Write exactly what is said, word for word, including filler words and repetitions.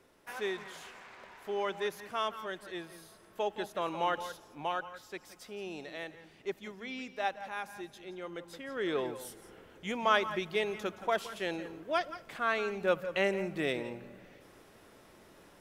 message for this conference is focused on March, Mark sixteen, and if you read that passage in your materials, you might begin to question what kind of ending